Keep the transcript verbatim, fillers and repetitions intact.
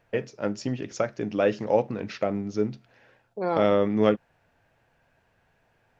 an ziemlich exakt den gleichen Orten entstanden sind. Ja. Ähm, nur halt